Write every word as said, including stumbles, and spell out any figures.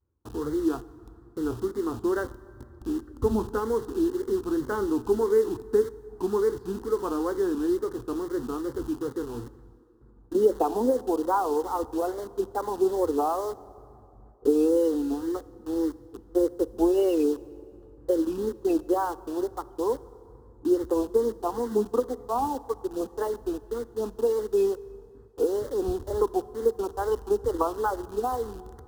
por día en las últimas horas. Y cómo estamos eh, enfrentando, cómo ve usted, cómo ve el Círculo Paraguayo de Médicos que estamos enfrentando esta situación hoy. Sí, estamos desbordados, actualmente estamos desbordados. Eh, no, no, se fue, el límite ya sobrepasó y entonces estamos muy preocupados porque nuestra intención siempre es de, eh, en, en lo posible, tratar de preservar la vida y